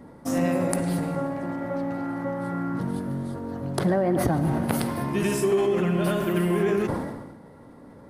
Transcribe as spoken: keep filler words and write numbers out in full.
Hello, Ensom.